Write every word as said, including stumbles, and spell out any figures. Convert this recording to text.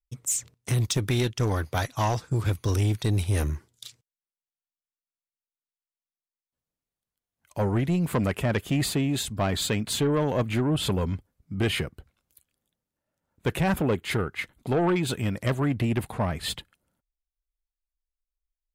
and to be adored by all who have believed in him. A reading from the Catechesis by Saint Cyril of Jerusalem, Bishop. The Catholic Church glories in every deed of Christ.